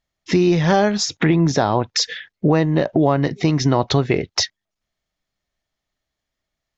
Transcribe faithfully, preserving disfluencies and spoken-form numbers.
The hair springs out when one thinks not of it.